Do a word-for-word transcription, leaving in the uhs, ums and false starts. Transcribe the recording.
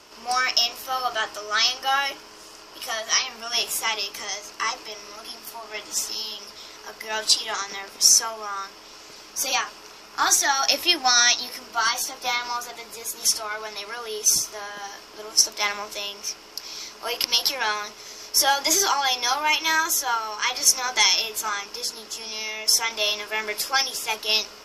more info about the Lion Guard, because I am really excited because I've been looking forward to seeing a girl cheetah on there for so long. So yeah, also if you want, you can buy stuffed animals at the Disney store when they release the little stuffed animal things, or you can make your own. So this is all I know right now, so I just know that it's on Disney Junior Sunday, November twenty-second.